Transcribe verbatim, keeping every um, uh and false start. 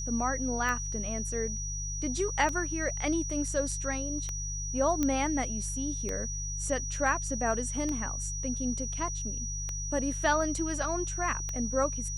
The marten laughed and answered, "Did you ever hear anything so strange? The old man that you see here set traps about his hen house, thinking to catch me, but he fell into his own trap and broke his